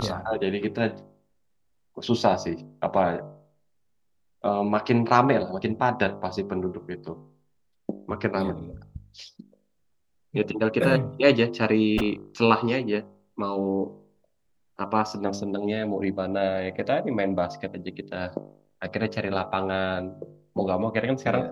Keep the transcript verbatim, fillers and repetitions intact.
Ya. Jadi kita susah sih, apa uh, makin rame lah, makin padat pasti penduduk itu, makin rame. Ya, ya. ya tinggal kita ya aja cari celahnya aja, mau apa senang-senangnya mau di mana ya kita main basket aja kita, akhirnya cari lapangan, mau nggak mau akhirnya kan sekarang. Ya.